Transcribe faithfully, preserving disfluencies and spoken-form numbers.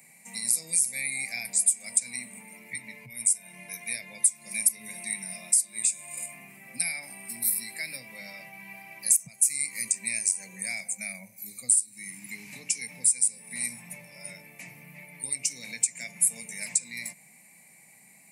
It's always very hard to actually pick the points and uh, they're about to connect when we are doing our isolation. Now, with the kind of uh, expertise engineers that we have now, because they, they will go through a process of being uh, going through electrical before they actually